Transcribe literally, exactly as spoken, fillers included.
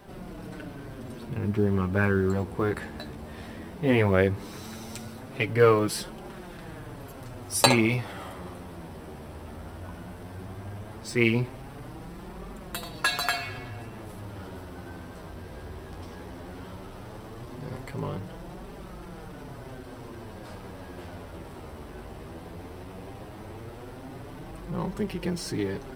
I'm gonna drain my battery real quick. Anyway, it goes C, C, oh, come on, I don't think you can see it.